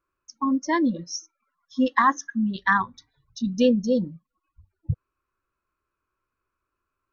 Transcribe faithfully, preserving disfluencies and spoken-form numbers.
Spontaneous. He asked me out to Din Din.